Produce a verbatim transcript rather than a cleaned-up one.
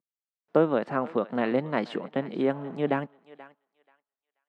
Tôi với thằng Phước này lên này xuống trên yên như đang